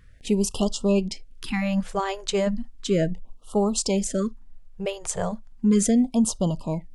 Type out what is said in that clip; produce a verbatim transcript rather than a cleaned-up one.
She was ketch-rigged, carrying flying jib, jib, fore staysail, mainsail, mizzen, and spinnaker.